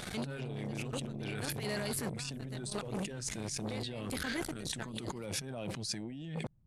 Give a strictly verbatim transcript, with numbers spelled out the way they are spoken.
des gens qui l'ont déjà fait. Donc si le but de ce podcast, c'est de dire tout quand Toco l'a fait, la réponse est oui.